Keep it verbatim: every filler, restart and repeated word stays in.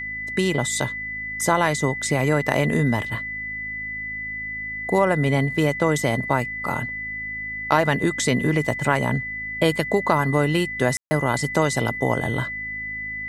Piilossa. Salaisuuksia, joita en ymmärrä. Kuoleminen vie toiseen paikkaan. Aivan yksin ylität rajan, eikä kukaan voi liittyä seuraasi toisella puolella.